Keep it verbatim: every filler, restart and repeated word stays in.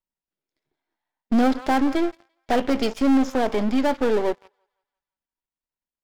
No obstante, tal petición no fue atendida por el gobierno.